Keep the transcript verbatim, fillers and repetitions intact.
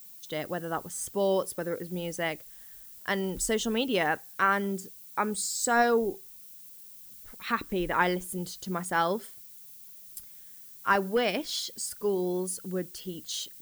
it, whether that was sports, whether it was music and social media. And I'm so happy that I listened to myself. I wish schools would teach